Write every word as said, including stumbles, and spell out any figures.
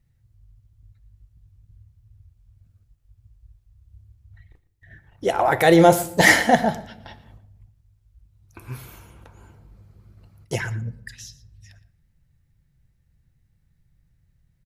いや、わかります。いや、難しい。